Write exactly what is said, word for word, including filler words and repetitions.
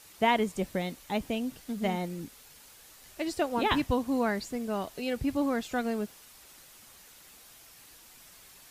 that is different, I think, mm-hmm. than... I just don't want yeah. people who are single, you know, people who are struggling with